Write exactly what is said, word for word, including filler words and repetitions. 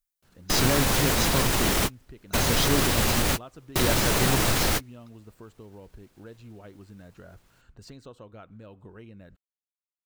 And Cincinnati pick started the pick, and I said lots of big. Yeah, I Steve Young was the first overall pick. Reggie White was in that draft. The Saints also got Mel Gray in that